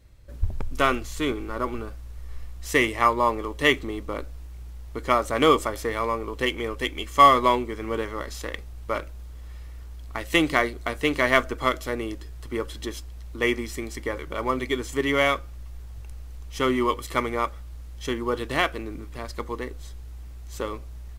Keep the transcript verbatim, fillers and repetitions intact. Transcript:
done soon. I don't want to say how long it'll take me, but because I know if I say how long it'll take me, it'll take me far longer than whatever I say. But I think I I think I have the parts I need to be able to just lay these things together. But I wanted to get this video out, show you what was coming up, show you what had happened in the past couple of days. So